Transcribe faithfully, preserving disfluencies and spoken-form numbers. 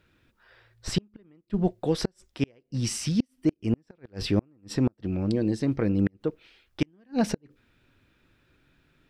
Simplemente hubo cosas que hiciste en esa relación, en ese matrimonio, en ese emprendimiento, que no eran las adecuadas.